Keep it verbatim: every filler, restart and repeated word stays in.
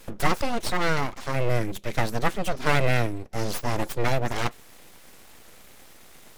Definitely tomorrow, high noons, because the difference with high noon is that it's made without